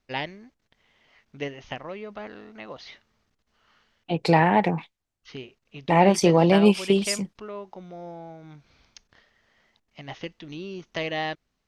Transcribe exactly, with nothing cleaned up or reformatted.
plan de desarrollo para el negocio. Eh, claro, Sí, y tú no claro, has si igual es pensado, por difícil. ejemplo, como en hacerte un Instagram.